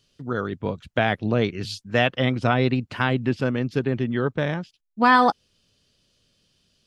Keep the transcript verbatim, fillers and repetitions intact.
library books back late. Is that anxiety tied to some incident in your past? Well,